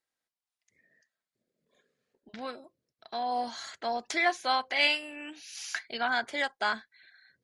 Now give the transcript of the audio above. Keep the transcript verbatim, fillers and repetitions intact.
뭐, 어, 너 틀렸어. 땡. 이거 하나 틀렸다.